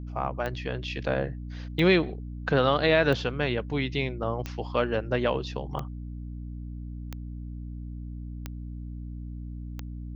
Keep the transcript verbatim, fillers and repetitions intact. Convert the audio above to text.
法完全取代，因为可能 A I 的审美也不一定能符合人的要求嘛。